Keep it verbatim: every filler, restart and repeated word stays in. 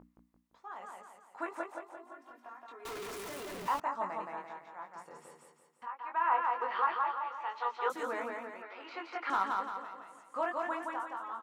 Quit for factory ethical manufacturing practices. Pack your bags with high-quality essentials you'll be wearing for vacations to come. Go to Quince dot com.